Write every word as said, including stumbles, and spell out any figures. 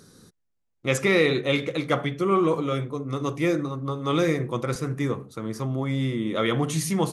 Es que el, el- el capítulo lo, lo enco- no, no tiene, no, no, no le encontré sentido. Se me hizo muy. Había muchísimos